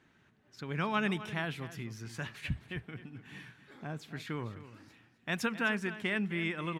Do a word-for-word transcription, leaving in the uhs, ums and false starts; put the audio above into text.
So we don't want any casualties this afternoon, that's for sure. And sometimes it can be a little